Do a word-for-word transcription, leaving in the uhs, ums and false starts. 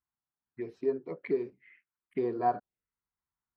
Yo siento que, que el arte